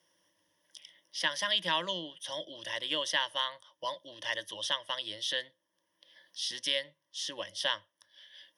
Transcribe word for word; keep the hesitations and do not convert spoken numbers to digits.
想象一条路从舞台的右下方往舞台的左上方延伸，时间是晚上，